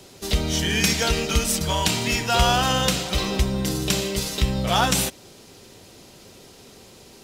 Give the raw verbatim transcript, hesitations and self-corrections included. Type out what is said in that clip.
Chegando os convidados.